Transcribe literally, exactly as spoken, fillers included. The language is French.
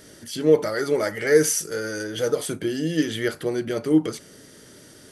Effectivement, t'as raison, la Grèce, euh, j'adore ce pays et je vais y retourner bientôt parce